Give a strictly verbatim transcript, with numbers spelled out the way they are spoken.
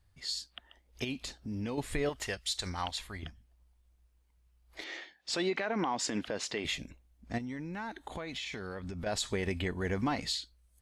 Eight no-fail tips to mouse freedom. So you got a mouse infestation, and you're not quite sure of the best way to get rid of mice.